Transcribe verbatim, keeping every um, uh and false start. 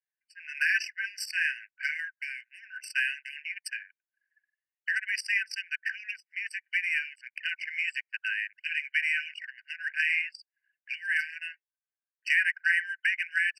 from the Nashville Sound, powered by Warner Sound on YouTube. You're going to be seeing some of the coolest music videos in country music today, including videos from Hunter Hayes, Gloriana, Jana Kramer, Big and Rich,